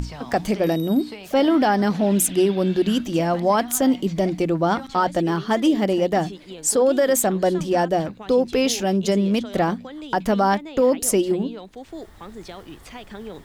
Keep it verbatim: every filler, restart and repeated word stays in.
ಕಥೆಗಳನ್ನು ಫೆಲುಡಾನ ಹೋಮ್ಸ್‌ಗೆ ಒಂದು ರೀತಿಯ ವಾಟ್ಸನ್ ಇದ್ದಂತಿರುವ ಆತನ ಹದಿಹರೆಯದ ಸೋದರ ಸಂಬಂಧಿಯಾದ ತೋಪೇಶ್ ರಂಜನ್ ಮಿತ್ರ ಅಥವಾ ಟೋಪ್ಸೆಯು